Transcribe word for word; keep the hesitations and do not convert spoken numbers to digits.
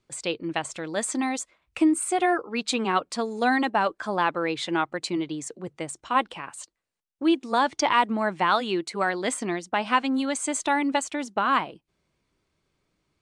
estate investor listeners, consider reaching out to learn about collaboration opportunities with this podcast. We'd love to add more value to our listeners by having you assist our investors buy.